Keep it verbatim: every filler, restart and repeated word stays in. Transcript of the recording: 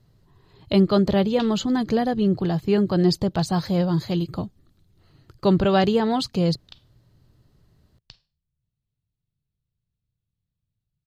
encontraríamos una clara vinculación con este pasaje evangélico. Comprobaríamos que es